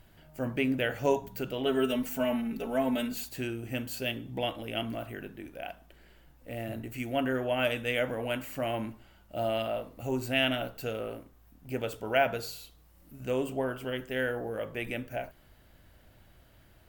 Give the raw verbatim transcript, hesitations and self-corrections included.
from being their hope to deliver them from the Romans to him saying bluntly, I'm not here to do that. And if you wonder why they ever went from uh, Hosanna to give us Barabbas, those words right there were a big impact.